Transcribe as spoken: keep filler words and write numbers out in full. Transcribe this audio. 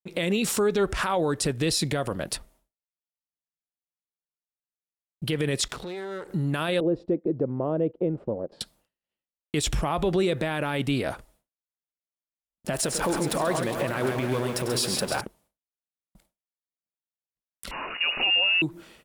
any further power to this government, given its clear nihilistic demonic influence, is probably a bad idea. That's a potent argument, and I would be willing to listen to that.